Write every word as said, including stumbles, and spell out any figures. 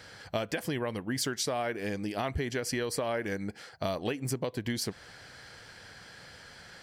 uh, definitely around the research side and the on-page S E O side. And uh, Leighton's about to do some